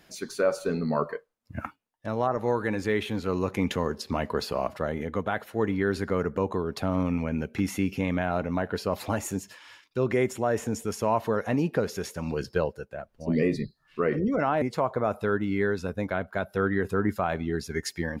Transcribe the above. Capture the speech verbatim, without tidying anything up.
success in the market. Yeah. And a lot of organizations are looking towards Microsoft, right? You go back forty years ago to Boca Raton when the P C came out and Microsoft licensed, Bill Gates licensed the software. An ecosystem was built at that point. It's amazing. Right. And you and I, you talk about thirty years. I think I've got thirty or thirty-five years of experience.